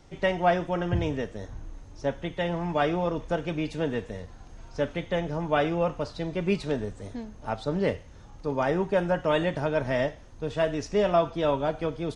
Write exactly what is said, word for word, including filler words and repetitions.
Tank वायु कोने में नहीं देते हैं। सेप्टिक टैंक हम वायु और उत्तर के बीच में देते हैं। सेप्टिक टैंक हम वायु और पश्चिम के बीच में देते हैं। आप समझे? तो वायु के अंदर टॉयलेट अगर है तो शायद इसलिए अलाउ किया होगा क्योंकि